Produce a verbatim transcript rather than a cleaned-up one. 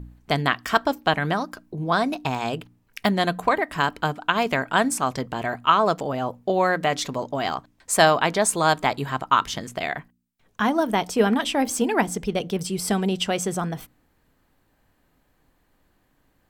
Then that cup of buttermilk, one egg, and then a quarter cup of either unsalted butter, olive oil, or vegetable oil. So I just love that you have options there. I love that too. I'm not sure I've seen a recipe that gives you so many choices on the